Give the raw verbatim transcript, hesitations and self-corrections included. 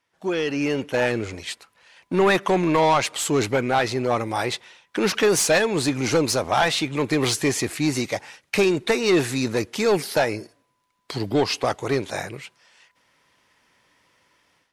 quarenta anos nisto. Não é como nós, pessoas banais e normais, que nos cansamos e que nos vamos abaixo e que não temos resistência física. Quem tem a vida que ele tem por gosto há quarenta anos,